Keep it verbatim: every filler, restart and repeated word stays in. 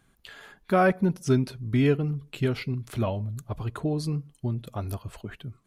Geeignet sind Beeren, Kirschen, Pflaumen, Aprikosen und andere Früchte.